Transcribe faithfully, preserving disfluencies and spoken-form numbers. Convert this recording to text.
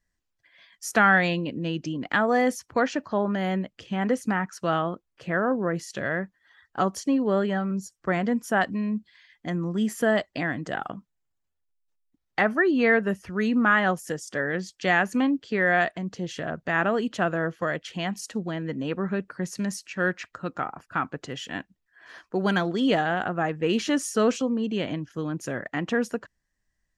Starring Nadine Ellis, Portia Coleman, Candace Maxwell, Kara Royster, Eltony Williams, Brandon Sutton, and Lisa Arundel. Every year, the three Miles sisters, Jasmine, Kira, and Tisha, battle each other for a chance to win the neighborhood Christmas church cook-off competition. But when Aaliyah, a vivacious social media influencer, enters the